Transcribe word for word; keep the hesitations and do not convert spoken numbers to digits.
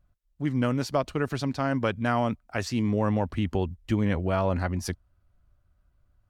we've known this about Twitter for some time, but now I see more and more people doing it well and having success.